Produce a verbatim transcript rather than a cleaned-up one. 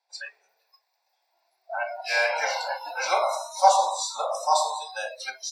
And uh, there's a lot of fossils, a lot of fossils in the cliffs.